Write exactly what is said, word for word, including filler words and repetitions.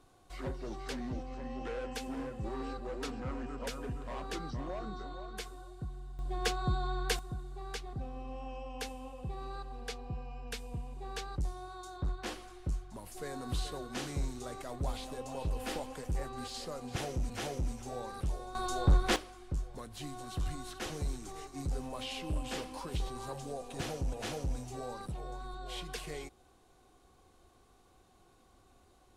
Triple T, bad food, worse weather, Mary Upton Poppins, London. My phantom so mean, like I watch that motherfucker every Sunday. Holy, holy water, water. My Jesus peace clean, even my shoes are Christians. I'm walking home on holy water. She came.